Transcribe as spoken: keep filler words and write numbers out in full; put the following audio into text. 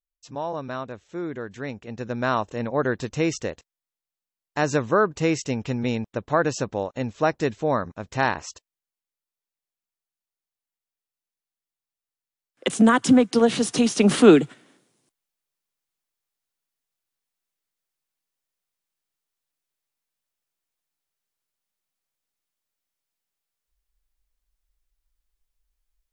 small amount of food or drink into the mouth in order to taste it. As a verb, tasting can mean the participle inflected form of tast. It's not to make delicious tasting food.